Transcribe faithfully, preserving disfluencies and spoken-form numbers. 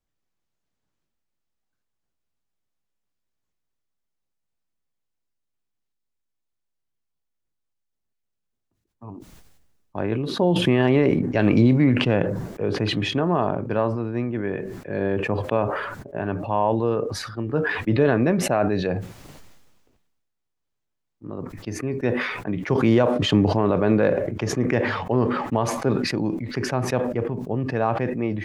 Hayırlısı olsun ya. Yine- Yani iyi bir ülke e, seçmişsin ama biraz da dediğin gibi e, çok da yani pahalı, sıkıntı. Bir dönem değil mi sadece? Anladım. Kesinlikle hani çok iyi yapmışım bu konuda. Ben de kesinlikle onu master işte yüksek lisans yap, yapıp onu telafi etmeyi